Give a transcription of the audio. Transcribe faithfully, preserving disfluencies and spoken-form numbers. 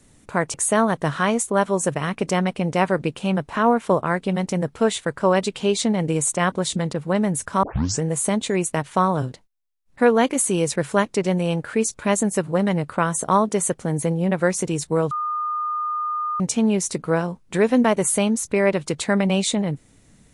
part to excel at the highest levels of academic endeavor became a powerful argument in the push for coeducation and the establishment of women's colleges in the centuries that followed. Her legacy is reflected in the increased presence of women across all disciplines in universities worldwide. Continues to grow, driven by the same spirit of determination and